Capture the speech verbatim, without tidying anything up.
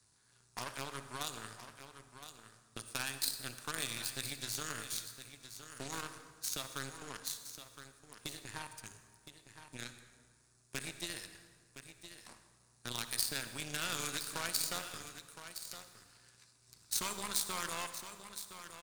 our elder brother, our elder brother, the thanks and praise that he deserves, that he deserves for suffering for us. Suffering for us. He didn't have to. He didn't have to. You know, but he did. But he did. And like I said, we know that Christ suffered. That Christ suffered. So I want to start off. So I want to start off.